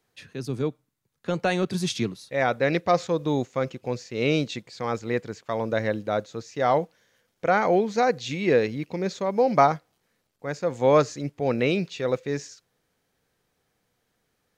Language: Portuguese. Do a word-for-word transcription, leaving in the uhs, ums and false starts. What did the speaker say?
resolveu cantar em outros estilos. É, a Dani passou do funk consciente, que são as letras que falam da realidade social, para ousadia e começou a bombar. Com essa voz imponente, ela fez